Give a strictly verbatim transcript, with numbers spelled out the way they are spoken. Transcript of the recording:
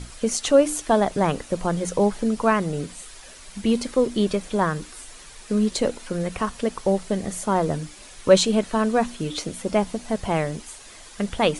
His choice fell at length upon his orphan grandniece, the beautiful Edith Lance, whom he took from the Catholic Orphan Asylum, where she had found refuge since the death of her parents, and placed